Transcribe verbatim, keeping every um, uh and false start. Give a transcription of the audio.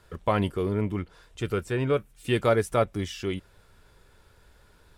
panică în rândul cetățenilor. Fiecare stat își